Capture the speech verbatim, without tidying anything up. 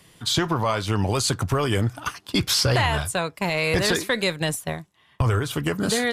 Supervisor Melissa Caprillion. I keep saying That's that. That's okay. It's There's a, forgiveness there. Oh, there is forgiveness? There,